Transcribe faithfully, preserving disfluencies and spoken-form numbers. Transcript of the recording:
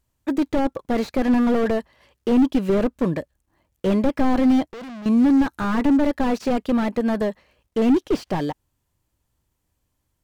The top പരിഷ്കരണങ്ങളോട് എനിക്ക് വെറുപ്പുണ്ട്. എന്റെ കാറിനെ ഒരു മിന്നുന്ന ആഡംബര കാഴ്ചയാക്കി മാറ്റുന്നത് എനിക്കിഷ്ടല്ല.